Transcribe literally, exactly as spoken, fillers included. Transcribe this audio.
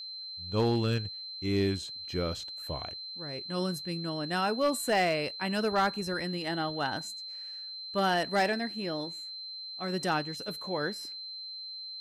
Nolan is just fine. Right. Nolan's being Nolan. Now, I will say, I know the Rockies are in the N L West, but right on their heels are the Dodgers, of course.